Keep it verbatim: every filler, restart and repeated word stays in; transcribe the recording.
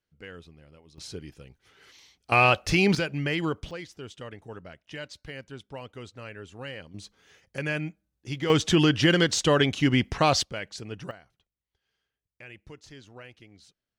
Bears in there. That was a city thing. Uh, teams that may replace their starting quarterback: Jets, Panthers, Broncos, Niners, Rams. And then he goes to legitimate starting Q B prospects in the draft. And he puts his rankings